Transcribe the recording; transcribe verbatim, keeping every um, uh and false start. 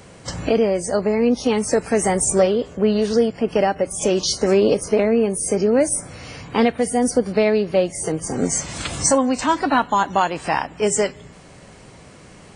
It is. Ovarian cancer presents late. We usually pick it up at stage three. It's very insidious, and it presents with very vague symptoms. So when we talk about body fat, is it